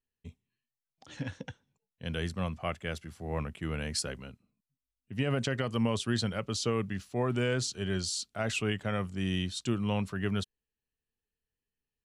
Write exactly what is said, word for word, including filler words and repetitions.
And uh, he's been on the podcast before on a Q and A segment. If you haven't checked out the most recent episode before this, it is actually kind of the student loan forgiveness